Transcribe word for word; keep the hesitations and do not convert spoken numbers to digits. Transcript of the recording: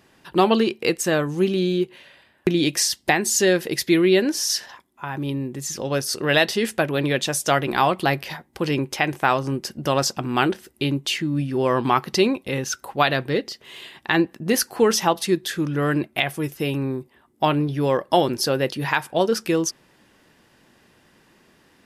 Normally, it's a really, really expensive experience. I mean, this is always relative, but when you're just starting out, like putting ten thousand dollars a month into your marketing is quite a bit. And this course helps you to learn everything on your own so that you have all the skills.